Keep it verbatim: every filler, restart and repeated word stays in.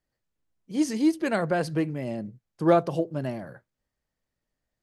He's he's been our best big man throughout the Holtmann era.